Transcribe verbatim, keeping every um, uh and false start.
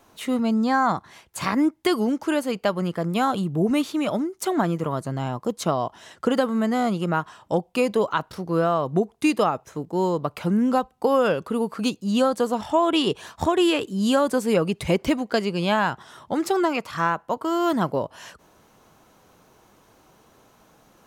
추우면요 잔뜩 웅크려서 있다 보니까요 이 몸에 힘이 엄청 많이 들어가잖아요. 그쵸? 그러다 보면은 이게 막 어깨도 아프고요, 목 뒤도 아프고 막 견갑골, 그리고 그게 이어져서 허리, 허리에 이어져서 여기 대퇴부까지 그냥 엄청나게 다 뻐근하고,